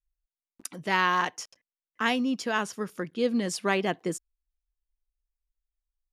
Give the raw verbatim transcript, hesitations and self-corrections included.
that I need to ask for forgiveness right at this